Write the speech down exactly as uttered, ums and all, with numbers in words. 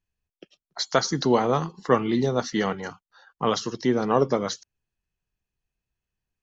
Està situada front l'illa de Fiònia, a la sortida nord de l'estret.